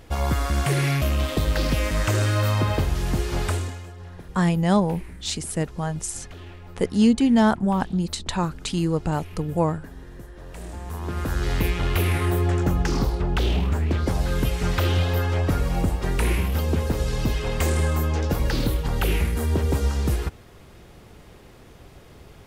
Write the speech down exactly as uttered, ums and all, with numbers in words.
"I know," she said once, "that you do not want me to talk to you about the war."